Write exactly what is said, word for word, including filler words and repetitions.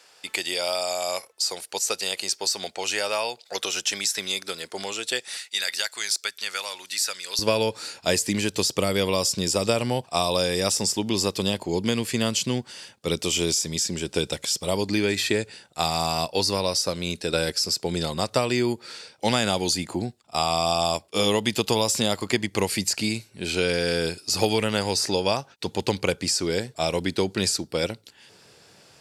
I keď ja som v podstate nejakým spôsobom požiadal o to, že či mi s tým niekto nepomôžete. Inak ďakujem spätne, veľa ľudí sa mi ozvalo aj s tým, že to spravia vlastne zadarmo, ale ja som slúbil za to nejakú odmenu finančnú, pretože si myslím, že to je tak spravodlivejšie a ozvala sa mi, teda jak som spomínal, Natáliu, ona je na vozíku a robí toto vlastne ako keby proficky, že z hovoreného slova to potom prepisuje a robí to úplne super.